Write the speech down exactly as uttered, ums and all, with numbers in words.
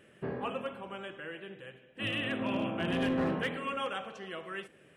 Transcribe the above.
All of them commonly buried and dead. Hee-haw, Benedict, they grew an old apple tree over his...